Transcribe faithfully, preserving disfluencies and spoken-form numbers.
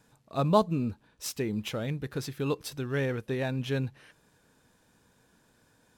a modern steam train, because if you look to the rear of the engine,